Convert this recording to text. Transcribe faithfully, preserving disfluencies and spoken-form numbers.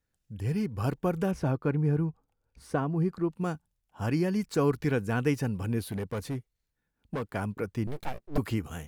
धेरै भरपर्दा सहकर्मीहरू सामूहिक रूपमा हरियाली चउरतिर जाँदैछन् भन्ने सुनेपछि म कामप्रति निकै दुखी भएँ।